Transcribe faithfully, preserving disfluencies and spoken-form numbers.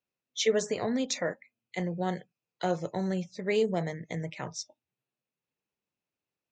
She was the only Turk and one of only three women in the council.